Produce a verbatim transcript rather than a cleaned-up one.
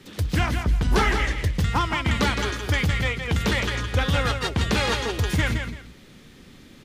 Just bring it! How many rappers think they can spit that lyrical, lyrical Tim?